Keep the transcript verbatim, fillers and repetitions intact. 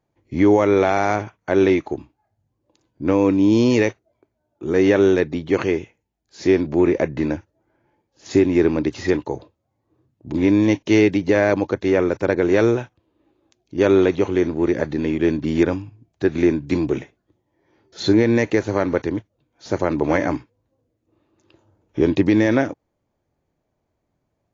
yu walla alaykum noonu rek la yàlla di joxe seen buuri àddina seen yërmande ci seen kaw bu ngeen nekkee di jaamukati yàlla taragal yàlla yàlla jox leen buuri àddina yu leen di yërëm te di leen dimbale su ngeen nekkee safaan ba tamit safaan ba mooy am yonent bi nee na